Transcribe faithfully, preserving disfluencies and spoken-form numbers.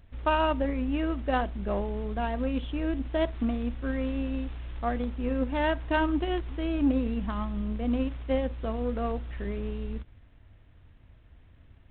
Father, you've got gold, I wish you'd set me free. Or if you have come to see me hung beneath this old oak tree.